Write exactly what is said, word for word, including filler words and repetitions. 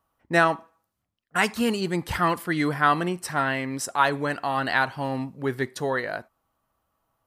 Now, I can't even count for you how many times I went on At Home with Victoria.